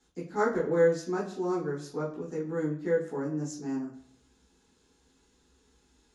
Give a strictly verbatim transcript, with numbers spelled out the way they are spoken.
A carpet wears much longer swept with a broom cared for in this manner.